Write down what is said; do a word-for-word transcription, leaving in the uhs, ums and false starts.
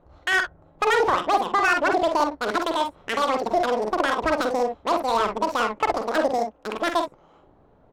Uh, the nine four, Razor, Bulldog, Monkey Free Kid, and the Hyper Drinkers are there going to defeat and the Think About It, the twenty ten team, Rey Mysterio, The Big Show, Kofi Kingston, M V P, and the Masters.